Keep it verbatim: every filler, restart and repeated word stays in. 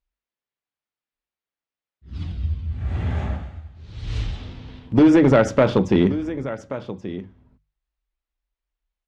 Losing is our specialty. Losing is our specialty.